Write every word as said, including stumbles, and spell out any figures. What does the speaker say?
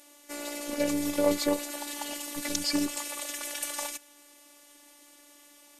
And also you can see